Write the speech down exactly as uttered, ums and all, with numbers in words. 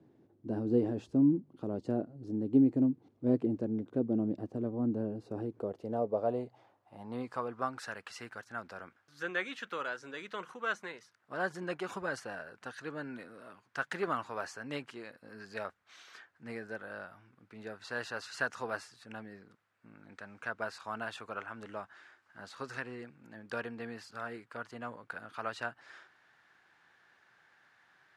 در حوزه هشتم قلاچه زندگی میکنم و یک اینترنت کلاب به نام اتلوان در ساحه کارتینا و بغل نیوی کابل بانک سر کیسه کارتینا دارم. زندگی چطوره؟ زندگیتون خوب است نیست؟ والا زندگی خوب است، تقریبا تقریبا خوب است، نه که زیاد، نه در پنجاه درصد شصت درصد خوب است، چون همین اینترنت کلاب از خانه شکر الحمدلله از خود خریدیم داریم. دمی ساحه کارتینا و قلاچه